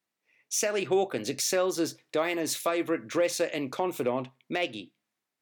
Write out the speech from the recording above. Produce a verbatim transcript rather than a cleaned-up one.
Sally Hawkins excels as Diana's favourite dresser and confidant, Maggie.